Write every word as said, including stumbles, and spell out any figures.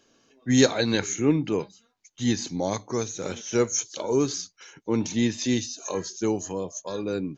Wie eine Flunder stieß Markus erschöpft aus und ließ sich aufs Sofa fallen.